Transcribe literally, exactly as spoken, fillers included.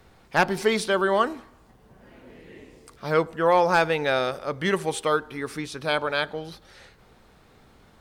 Happy feast, everyone. Happy feast. I hope you're all having a, a beautiful start to your Feast of Tabernacles.